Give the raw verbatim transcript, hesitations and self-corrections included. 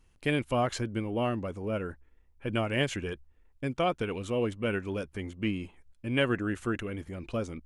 Ken Fox had been alarmed by the letter, had not answered it, and thought that it was always better to let things be, and never to refer to anything unpleasant.